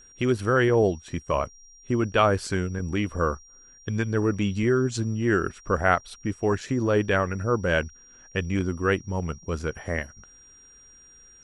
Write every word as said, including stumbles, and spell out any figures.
He was very old, she thought. He would die soon and leave her, and then there would be years and years, perhaps, before she lay down in her bed and knew the great moment was at hand.